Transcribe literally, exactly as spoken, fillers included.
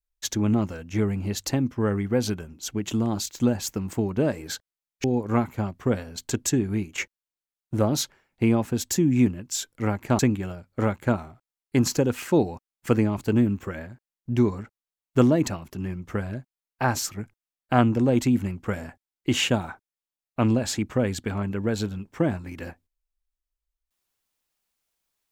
to another during his temporary residence, which lasts less than four days, four rak'ah prayers to two each. Thus, he offers two units, rak'ah singular rak'ah, instead of four for the afternoon prayer, dur, the late afternoon prayer, asr, and the late evening prayer, isha, unless he prays behind a resident prayer leader.